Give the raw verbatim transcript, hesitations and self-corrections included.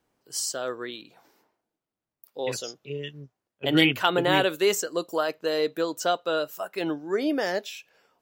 Sorry. Awesome. Yes, in... And then coming Agreed. out of this, it looked like they built up a fucking rematch